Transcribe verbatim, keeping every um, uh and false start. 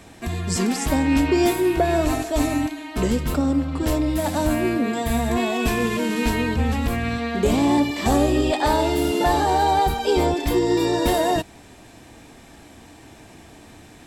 Dù rằng biết bao phen đời còn quên lãng ngày, đẹp thay ánh mắt yêu thương.